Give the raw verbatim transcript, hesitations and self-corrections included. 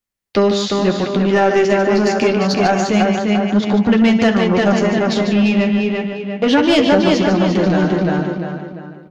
de oportunidades, de cosas que nos hacen, nos complementan o nos hacen asumir herramientas, básicamente.